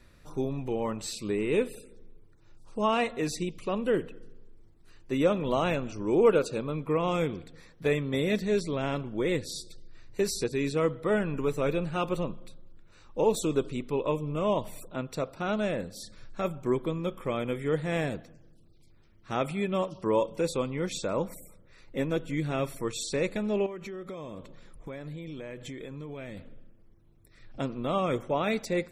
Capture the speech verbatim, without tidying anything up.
Homeborn slave, why is he plundered? The young lions roared at him and growled. They made his land waste. His cities are burned without inhabitant. Also the people of Noph and Tahpanhes have broken the crown of your head. Have you not brought this on yourself, in that you have forsaken the Lord your God when he led you in the way? And now why take